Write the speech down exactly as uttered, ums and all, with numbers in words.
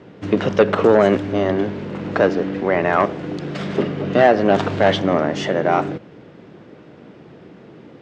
We put the coolant in because it ran out. It has enough compression though when I shut it off.